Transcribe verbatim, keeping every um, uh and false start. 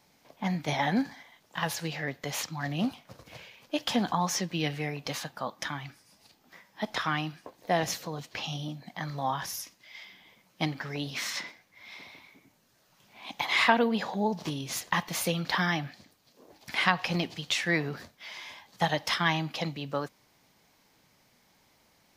And then, as we heard this morning, it can also be a very difficult time, a time that is full of pain and loss and grief. And how do we hold these at the same time? How can it be true that a time can be both